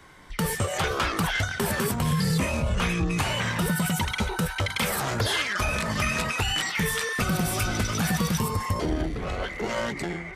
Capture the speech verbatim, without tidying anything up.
Black, black.